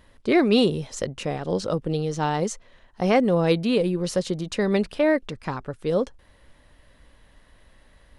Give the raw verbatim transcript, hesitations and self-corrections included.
"Dear me," said Traddles, opening his eyes. "I had no idea you were such a determined character, Copperfield."